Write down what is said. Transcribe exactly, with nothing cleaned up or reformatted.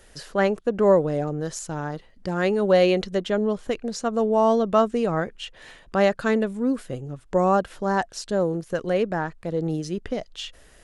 flanked the doorway on this side, dying away into the general thickness of the wall above the arch by a kind of roofing of broad, flat stones that lay back at an easy pitch.